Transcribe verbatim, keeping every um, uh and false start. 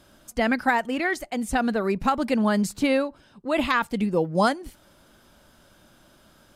Democrat leaders and some of the Republican ones, too, would have to do the one thing